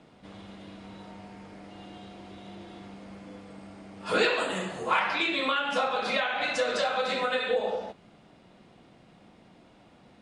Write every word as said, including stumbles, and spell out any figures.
હવે મને આટલી મીમાંસા પછી, આટલી ચર્ચા પછી મને કહો,